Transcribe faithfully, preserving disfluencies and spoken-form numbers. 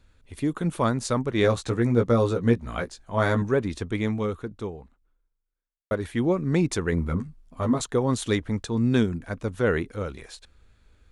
If you can find somebody else to ring the bells at midnight, I am ready to begin work at dawn. But if you want me to ring them, I must go on sleeping till noon at the very earliest.